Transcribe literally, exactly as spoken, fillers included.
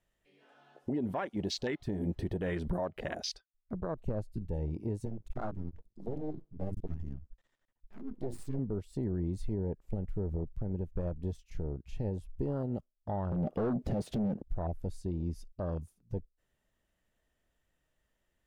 We invite you to stay tuned to today's broadcast. Our broadcast today is entitled Little Bethlehem. Our December series here at Flint River Primitive Baptist Church has been on Old Testament prophecies of the